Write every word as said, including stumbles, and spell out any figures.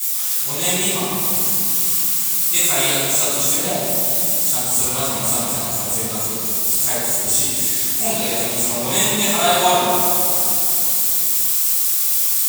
ごねん未満で解約したとしても、ちゃんとそれまでのさんぜんはっせんえん全額返ってくるし、今度逆にそのごねんで払い終わる